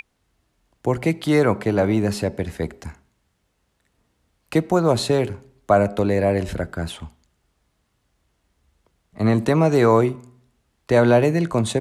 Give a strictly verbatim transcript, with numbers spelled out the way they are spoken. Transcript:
¿Por qué quiero que la vida sea perfecta? ¿Qué puedo hacer para tolerar el fracaso? En el tema de hoy, te hablaré del concepto